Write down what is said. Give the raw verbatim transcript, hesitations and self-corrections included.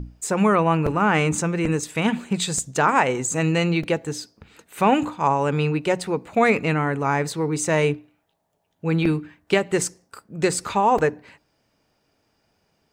somewhere along the line, somebody in this family just dies. And then you get this phone call. I mean, we get to a point in our lives where we say, when you get this this call that